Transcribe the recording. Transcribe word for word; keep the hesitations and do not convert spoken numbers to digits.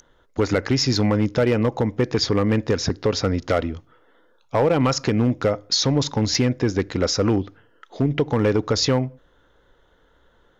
pues la crisis humanitaria no compete solamente al sector sanitario. Ahora más que nunca somos conscientes de que la salud, junto con la educación,